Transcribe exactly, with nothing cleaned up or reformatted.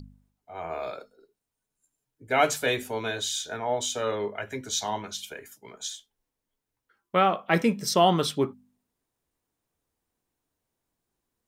uh, God's faithfulness and also, I think, the psalmist's faithfulness? Well, I think the psalmist would